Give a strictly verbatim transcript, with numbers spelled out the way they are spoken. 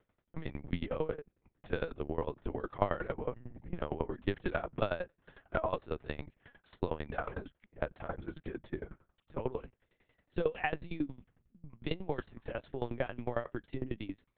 I mean, we owe it to the world to work hard at what, you know, what we're gifted at, but I also think slowing down is, at times is good too. Totally. So as you've been more successful and gotten more opportunities,